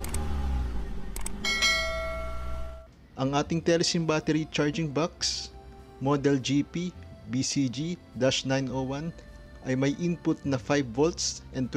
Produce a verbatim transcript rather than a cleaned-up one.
Ang ating Telesim battery charging box, model G P B C G nine oh one, ay may input na five volts and